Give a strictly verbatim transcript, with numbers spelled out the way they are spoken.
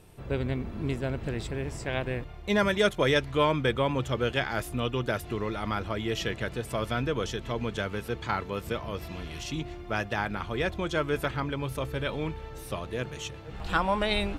ببینیم میزان پرشرش چقدره. این عملیات باید گام به گام مطابق اسناد و دستورالعمل‌های شرکت سازنده باشه تا مجوز پرواز آزمایشی و در نهایت مجوز حمل مسافر اون صادر بشه. تمام این